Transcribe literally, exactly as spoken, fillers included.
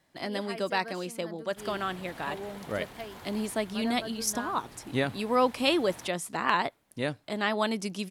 And then we go back and we say, well, what's going on here, God? Right. And he's like, you ne- you stopped. Yeah. You were okay with just that. Yeah. And I wanted to give